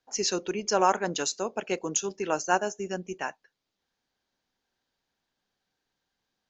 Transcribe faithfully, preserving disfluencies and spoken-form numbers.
si s'autoritza l'òrgan gestor perquè consulti les dades d'identitat.